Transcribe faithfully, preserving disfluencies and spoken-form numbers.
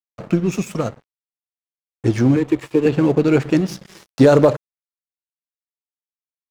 duygusuz surat. Ve Cumhuriyet'e küfrederken o kadar öfkeniz, Diyarbakır